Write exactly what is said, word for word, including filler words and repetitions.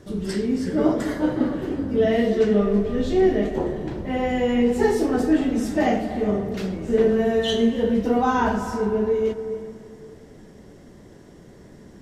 Suggerisco di leggerlo con piacere. Eh, il sesso è una specie di specchio per ritrovarsi, per